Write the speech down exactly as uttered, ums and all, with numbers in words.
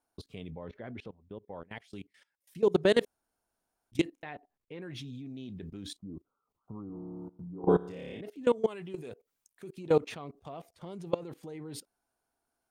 those candy bars, grab yourself a Built Bar, and actually feel the benefit. Get that energy you need to boost you through your day. And if you don't want to do the cookie dough chunk puff, tons of other flavors